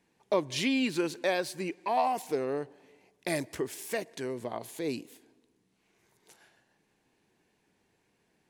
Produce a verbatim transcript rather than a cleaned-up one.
of Jesus as the author and perfecter of our faith.